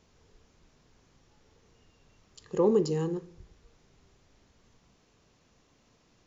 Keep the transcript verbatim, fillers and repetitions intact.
рома диана